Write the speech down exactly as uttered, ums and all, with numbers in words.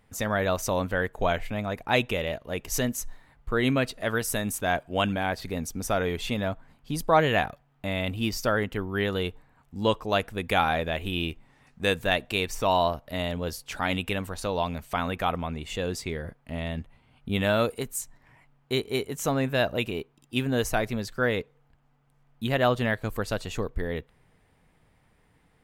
Samurai Del Sol and very questioning. Like, I get it. Like, since pretty much ever since that one match against Masato Yoshino, he's brought it out. And he's starting to really look like the guy that he that that gave Sol and was trying to get him for so long and finally got him on these shows here. And, you know, it's it, it, it's something that, like, it, even though the tag team is great, you had El Generico for such a short period.